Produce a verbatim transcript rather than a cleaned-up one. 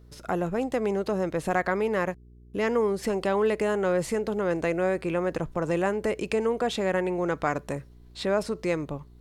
A los veinte minutos de empezar a caminar, le anuncian que aún le quedan novecientos noventa y nueve kilómetros por delante y que nunca llegará a ninguna parte. Lleva su tiempo.